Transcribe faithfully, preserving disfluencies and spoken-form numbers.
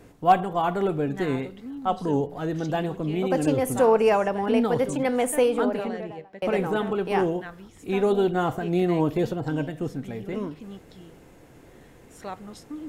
వాటిని ఒక ఆర్డర్లో పెడితే అప్పుడు అది దాని ఒక మీనింగ్ చిన్న స్టోరీ అవడమో లేకపోతే చిన్న మెసేజ్ ఫర్ ఎగ్జాంపుల్ ఇప్పుడు ఈ రోజు నా నేను చేస్తున్న సంఘటన చూసినట్లయితే